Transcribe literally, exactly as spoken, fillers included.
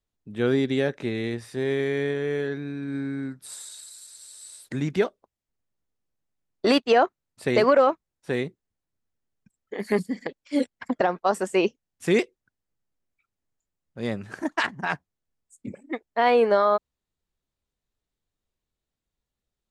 Yo diría que es el s- litio. Litio, Sí, seguro. sí. Tramposo, sí. ¿Sí? Bien. Ay, no.